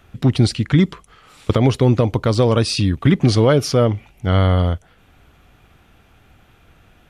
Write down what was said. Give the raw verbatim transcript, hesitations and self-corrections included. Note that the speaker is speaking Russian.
путинский клип, потому что он там показал Россию. Клип называется